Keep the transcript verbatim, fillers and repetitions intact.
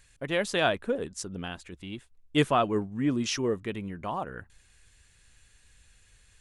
"I dare say I could," said the Master Thief, "if I were really sure of getting your daughter."